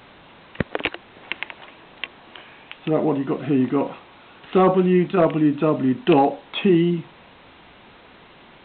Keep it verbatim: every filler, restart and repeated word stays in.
So that what you got here, you got w w w dot t